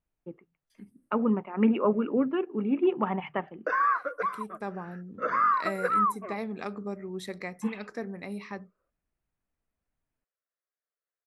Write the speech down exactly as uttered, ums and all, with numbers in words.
اول ما تعملي اول اوردر قولي لي وهنحتفل. اكيد طبعا. آه، انتي الداعم الاكبر وشجعتيني اكتر من اي حد.